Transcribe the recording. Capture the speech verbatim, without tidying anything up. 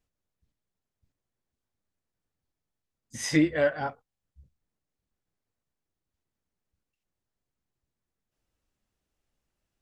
Sí, a- a-